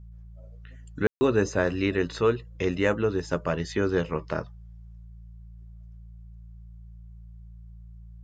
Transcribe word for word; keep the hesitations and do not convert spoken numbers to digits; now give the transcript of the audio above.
Luego de salir el sol, el diablo desapareció derrotado.